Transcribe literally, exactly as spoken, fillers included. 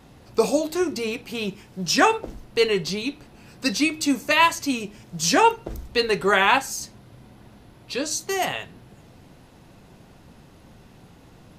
The hole too deep, he jump in a Jeep. The Jeep too fast, he jump in the grass. Just then,